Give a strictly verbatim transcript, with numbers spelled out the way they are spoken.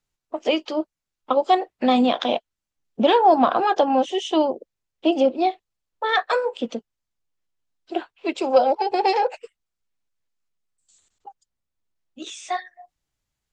Waktu itu aku kan nanya kayak, Bella mau maem atau mau susu? Dia jawabnya maem gitu. Udah lucu banget. Bisa.